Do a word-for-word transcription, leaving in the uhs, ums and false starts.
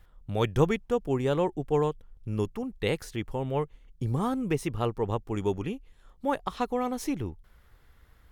মধ্যবিত্ত পৰিয়ালৰ ওপৰত নতুন টেক্স ৰিফৰ্মৰ ইমান বেছি ভাল প্ৰভাৱ পৰিব বুলি মই আশা কৰা নাছিলোঁ।